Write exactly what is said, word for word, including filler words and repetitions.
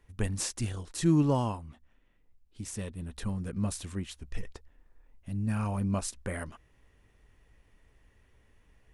"You've been still too long," he said in a tone that must have reached the pit, "and now I must bear my